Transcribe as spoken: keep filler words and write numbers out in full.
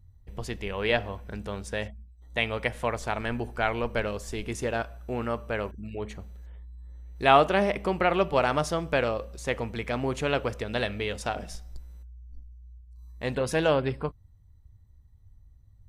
dispositivo viejo. Entonces tengo que esforzarme en buscarlo, pero sí quisiera uno, pero mucho. La otra es comprarlo por Amazon, pero se complica mucho la cuestión del envío, ¿sabes? Entonces los discos